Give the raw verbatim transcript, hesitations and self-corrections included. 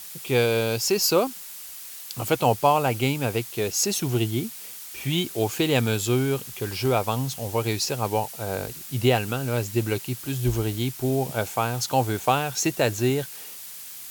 Donc, euh, c'est ça. En fait, on part la game avec euh, six ouvriers. Puis, au fil et à mesure que le jeu avance, on va réussir à avoir, euh, idéalement, là, à se débloquer plus d'ouvriers pour euh, faire ce qu'on veut faire, c'est-à-dire